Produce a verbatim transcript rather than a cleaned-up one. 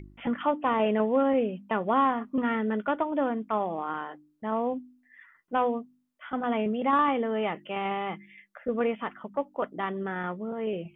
ฉันเข้าใจนะเว้ยแต่ว่างานมันก็ต้องเดินต่ออะแล้วเราทำอะไรไม่ได้เลยอ่ะแกคือบริษัทเขาก็กดดันมาเว้ย